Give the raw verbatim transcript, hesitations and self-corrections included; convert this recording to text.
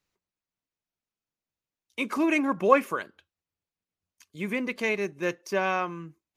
including her boyfriend. You've indicated that um,